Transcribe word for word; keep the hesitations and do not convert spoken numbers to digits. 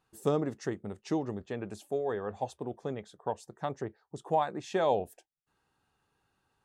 Affirmative treatment of children with gender dysphoria at hospital clinics across the country was quietly shelved.